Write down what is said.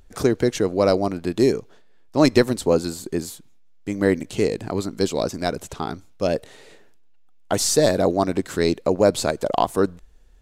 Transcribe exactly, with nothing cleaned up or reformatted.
clear picture of what I wanted to do. The only difference was is, is being married and a kid. I wasn't visualizing that at the time, but I said I wanted to create a website that offered